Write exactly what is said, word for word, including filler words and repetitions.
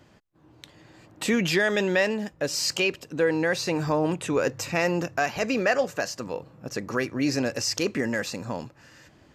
Two German men escaped their nursing home to attend a heavy metal festival. That's a great reason to escape your nursing home.